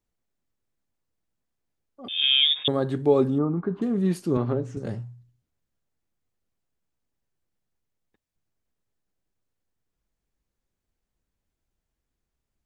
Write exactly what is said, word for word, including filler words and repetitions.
Chamar de bolinha eu nunca tinha visto antes, velho.